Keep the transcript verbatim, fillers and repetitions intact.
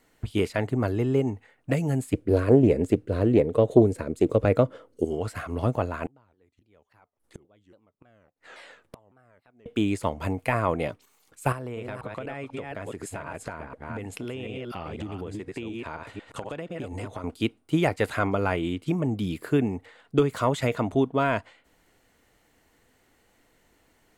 พลิเคชันขึ้นมาเล่นๆได้เงินสิบล้านเหรียญสิบล้านเหรียญก็คูณสามสิบเข้าไปก็โอ้โฮสามร้อยกว่าล้านบาทเลยทีเดียวครับถือว่าเยอะมากๆต่อมาครับในปีสองพันเก้าเนี่ยซาเลครับก็ได้จบการศึกษาจาก Bentley เอ่อ University ครับเขาก็ได้เปลี่ยนแนวความคิดที่อยากจะทำอะไรที่มันดีขึ้นโดยเขาใช้คำพูดว่า